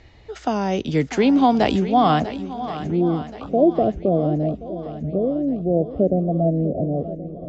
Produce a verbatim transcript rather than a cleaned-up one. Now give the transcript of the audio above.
Your dream home that you want. You close escrow on it. They will put in the money and it